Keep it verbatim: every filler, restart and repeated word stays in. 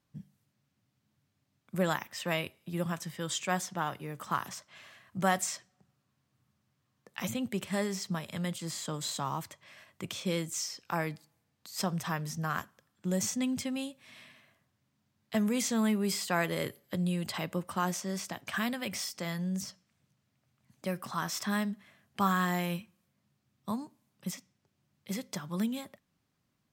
relax, right? You don't have to feel stressed about your class. But I think because my image is so soft, the kids are sometimes not listening to me. And recently we started a new type of classes that kind of extends their class time by, um, is it, is it doubling it?